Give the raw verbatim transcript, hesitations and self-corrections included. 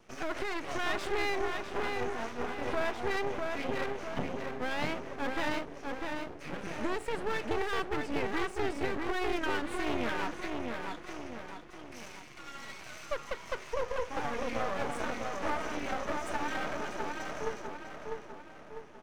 Okay, freshmen, freshmen, freshmen, freshmen, right? Okay, okay. This is what can happen to you. This is your planning on senior.